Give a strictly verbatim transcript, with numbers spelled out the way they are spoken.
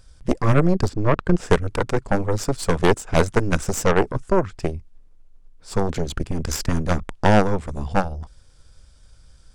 The army does not consider that the Congress of Soviets has the necessary authority. Soldiers began to stand up all over the hall.